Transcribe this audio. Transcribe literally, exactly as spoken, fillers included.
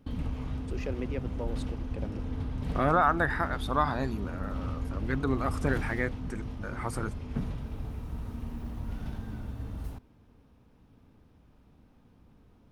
السوشيال ميديا بتبوظ كل الكلام ده. اه لا عندك حق بصراحة، يعني ما بجد من أخطر الحاجات اللي حصلت.